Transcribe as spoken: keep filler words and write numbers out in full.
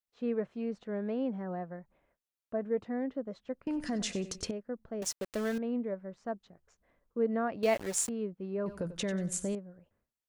She refused to remain, however, but returned to the stricken country to take her place with the remainder of her subjects, who had not yet received the yoke of German slavery.